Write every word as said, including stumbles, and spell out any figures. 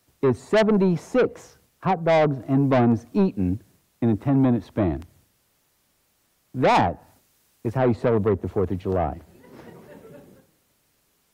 is seventy-six hot dogs and buns eaten in a ten minute span. That is how you celebrate the fourth of July.